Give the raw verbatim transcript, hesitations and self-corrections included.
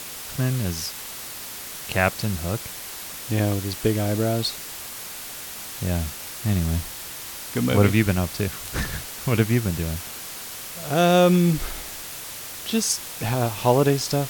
as Captain Hook. Yeah, with his big eyebrows. Yeah. Anyway. Good movie. What have you been up to? What have you been doing? Um, just uh, holiday stuff.